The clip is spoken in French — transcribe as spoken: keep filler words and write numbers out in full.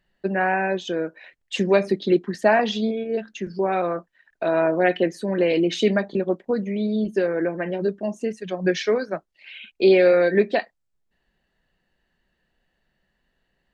Heu, tu vois ce qui les pousse à agir, tu vois, heu heu, voilà, quels sont les les schémas qu'ils reproduisent, heu, leur manière de penser, ce genre de choses et heu, le cas